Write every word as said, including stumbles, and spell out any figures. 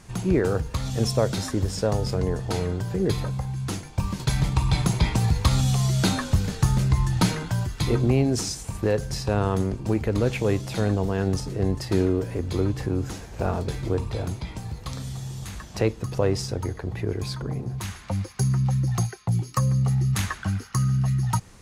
here and start to see the cells on your own fingertip. It means that um, we could literally turn the lens into a Bluetooth uh, that would uh, take the place of your computer screen.